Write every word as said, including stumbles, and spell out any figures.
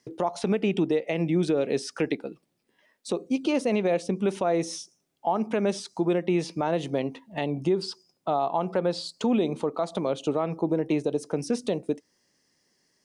proximity to the end user is critical. So E K S Anywhere simplifies on-premise Kubernetes management and gives uh, on-premise tooling for customers to run Kubernetes that is consistent with